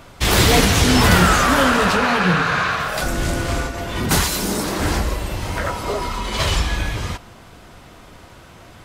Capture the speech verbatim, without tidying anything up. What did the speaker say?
Red team has slain the dragon.